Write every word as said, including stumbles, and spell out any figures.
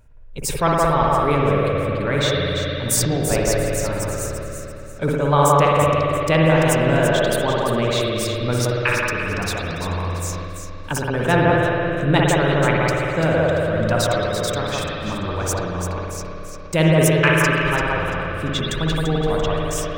Its fronts are three-in-one configuration and small base sizes. Over the last decade, Denver has emerged as one of the nation's most active industrial markets. As of November, the metro ranked third for industrial construction among the Western markets. Denver's active pipeline featured twenty-four projects,